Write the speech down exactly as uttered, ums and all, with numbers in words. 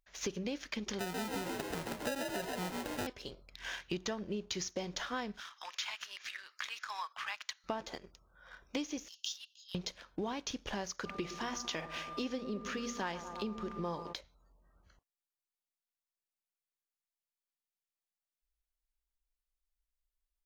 significantly typing. You don't need to spend time on checking if you click on a correct button. This is a key point why T Plus could be faster even in precise input mode.